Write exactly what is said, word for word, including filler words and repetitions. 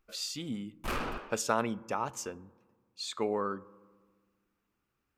C, Hassani Dotson scored